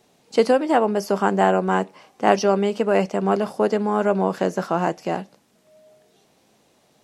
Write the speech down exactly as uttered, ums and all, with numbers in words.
چطور میتوان به سخن درآمد در جامعه‌ای که با احتمال خود ما را مؤاخذه خواهد کرد؟